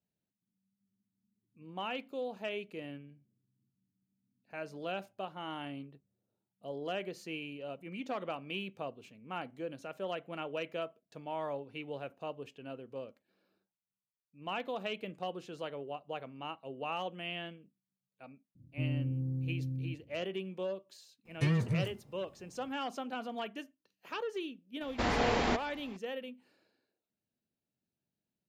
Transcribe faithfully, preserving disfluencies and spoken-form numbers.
Michael Haykin has left behind a legacy of, I mean, you talk about me publishing. My goodness, I feel like when I wake up tomorrow, he will have published another book. Michael Haykin publishes like a like a, a wild man, um, and he's he's editing books. You know, he just edits books, and somehow, sometimes I'm like, this. How does he? You know, he's writing, he's editing.